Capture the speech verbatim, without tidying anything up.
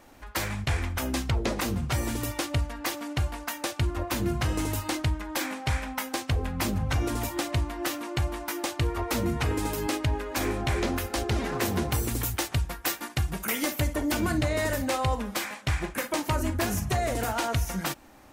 Vou crer feito da minha maneira, não. Vou crer pra não fazer besteiras.